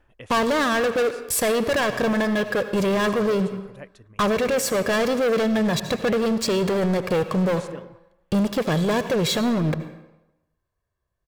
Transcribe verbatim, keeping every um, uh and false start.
പല ആളുകൾ സൈബർ ആക്രമണങ്ങൾക്ക് ഇരയാകുകയും അവരുടെ സ്വകാര്യ വിവരങ്ങൾ നഷ്ടപ്പെടുകയും ചെയ്തു എന്ന് കേൾക്കുമ്പോൾ എനിക്ക് വല്ലാത്ത വിഷമമുണ്ട്.